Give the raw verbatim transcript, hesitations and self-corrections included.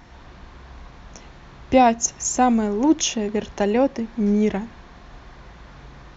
пять самые лучшие вертолеты мира